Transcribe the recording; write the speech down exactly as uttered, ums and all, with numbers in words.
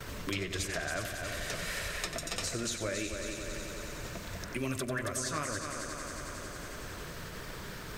we just have. So this way, you won't have to worry about soldering.